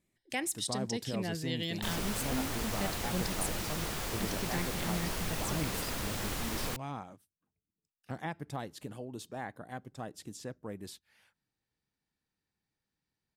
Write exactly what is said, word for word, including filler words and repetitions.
Ganz bestimmte Kinderserien abends komplett runterzukommen und die Gedanken einmal komplett zu. Our appetites can hold us back. Our appetites can separate us